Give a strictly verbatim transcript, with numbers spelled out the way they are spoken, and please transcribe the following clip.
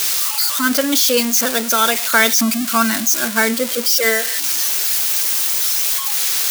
Quantum machines have exotic parts and components that are hard to procure.